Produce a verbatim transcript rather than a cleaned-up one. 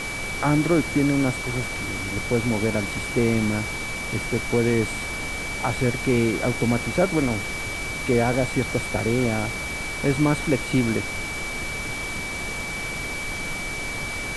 Android tiene unas cosas que le puedes mover al sistema, este, puedes hacer que automatizar, bueno, que haga ciertas tareas, es más flexible.